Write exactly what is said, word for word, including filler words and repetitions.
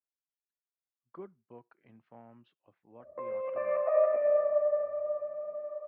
Good book informs of what we ought to know.